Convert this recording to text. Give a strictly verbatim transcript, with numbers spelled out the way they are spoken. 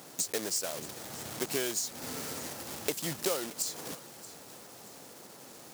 in the cell, because if you don't,